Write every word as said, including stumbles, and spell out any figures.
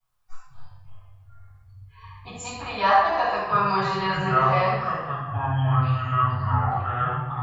И тебе приятно, как такой мой железный крем?